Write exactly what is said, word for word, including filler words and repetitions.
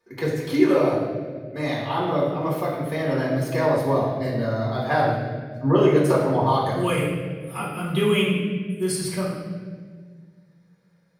'Cause tequila, man, I'm a I'm a fucking fan of that mezcal as well, and, uh, I've had some really good stuff from Oaxaca. Wait, I I'm doing this is com